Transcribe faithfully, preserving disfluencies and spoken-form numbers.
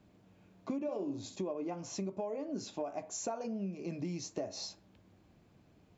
Kudos to our young Singaporeans for excelling in these tests.